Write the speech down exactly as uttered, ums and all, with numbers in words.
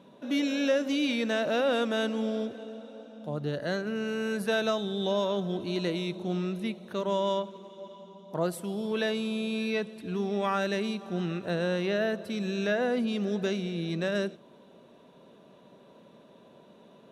بالذين آمنوا قد أنزل الله إليكم ذكرا رسولا يتلو عليكم آيات الله مبينات